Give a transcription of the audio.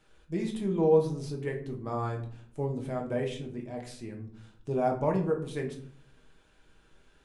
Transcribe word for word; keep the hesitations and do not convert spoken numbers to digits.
These two laws of the subjective mind form the foundation of the axiom that our body represents